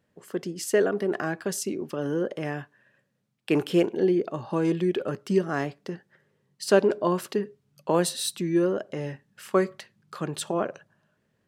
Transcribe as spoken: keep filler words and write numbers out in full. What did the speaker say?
Fordi selvom den aggressive vrede er genkendelig og højlydt og direkte, så er den ofte også styret af frygt, kontrol